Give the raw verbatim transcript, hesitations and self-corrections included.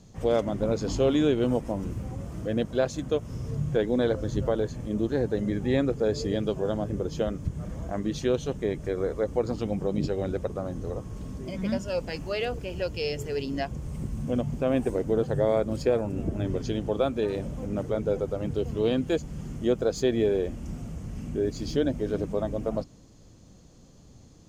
pueda mantenerse sólido, y vemos con beneplácito que alguna de las principales industrias está invirtiendo, está decidiendo programas de inversión ambiciosos que, que refuerzan su compromiso con el departamento, ¿verdad? En este caso de Paicueros, ¿qué es lo que se brinda? Bueno, justamente Paicueros acaba de anunciar un, una inversión importante en una planta de tratamiento de efluentes y otra serie de, de decisiones que ellos les podrán contar más.